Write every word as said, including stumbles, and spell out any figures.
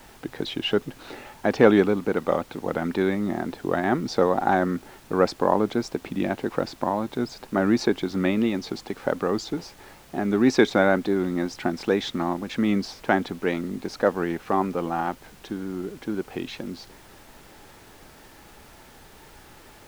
because you shouldn't. I tell you a little bit about what I'm doing and who I am. So I'm a respirologist, a pediatric respirologist. My research is mainly in cystic fibrosis, and the research that I'm doing is translational, which means trying to bring discovery from the lab to, to the patients.